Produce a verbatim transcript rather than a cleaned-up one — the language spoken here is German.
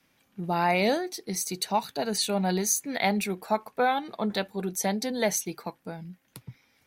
Wilde ist die Tochter des Journalisten Andrew Cockburn und der Produzentin Leslie Cockburn.